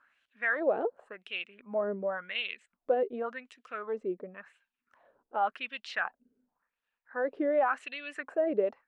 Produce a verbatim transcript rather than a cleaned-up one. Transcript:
Very well, said Katy, more and more amazed, but yielding to Clover's eagerness. I'll keep it shut. Her curiosity was excited,